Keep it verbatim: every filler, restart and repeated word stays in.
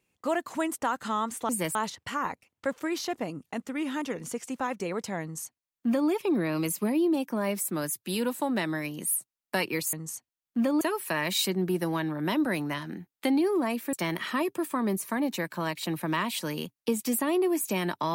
Go to quince.com slash pack for free shipping and three sixty-five day returns. The living room is where you make life's most beautiful memories. But your sins. The sofa shouldn't be the one remembering them. The new Life Withstand high-performance furniture collection from Ashley is designed to withstand all